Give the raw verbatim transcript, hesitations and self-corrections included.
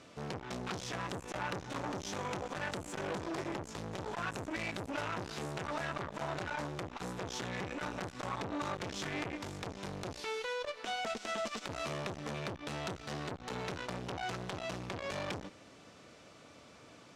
Щастя душу веселить, посміх наш сталева вода, а стежина невтомно біжить.